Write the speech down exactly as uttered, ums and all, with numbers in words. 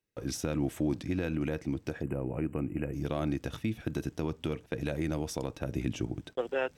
إرسال وفود إلى الولايات المتحدة وأيضا إلى إيران لتخفيف حدة التوتر، فإلى أين وصلت هذه الجهود؟ بغداد